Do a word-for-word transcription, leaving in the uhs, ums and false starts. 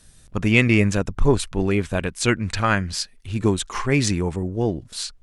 But the Indians at the post believe that at certain times he goes crazy over wolves.